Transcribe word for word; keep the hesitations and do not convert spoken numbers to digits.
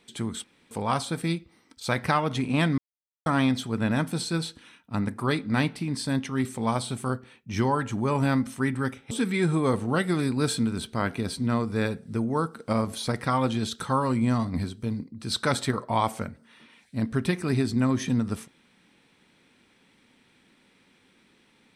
to explore philosophy, psychology, and science with an emphasis on the great nineteenth century philosopher George Wilhelm Friedrich. Those of you who have regularly listened to this podcast know that the work of psychologist Carl Jung has been discussed here often, and particularly his notion of the